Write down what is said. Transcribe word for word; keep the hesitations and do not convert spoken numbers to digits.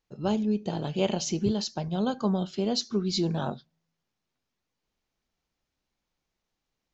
Va lluitar a la Guerra Civil espanyola com a alferes provisional.